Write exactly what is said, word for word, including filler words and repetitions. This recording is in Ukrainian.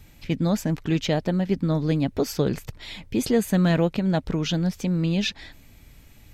відносин включатиме відновлення посольств після семи років напруженості між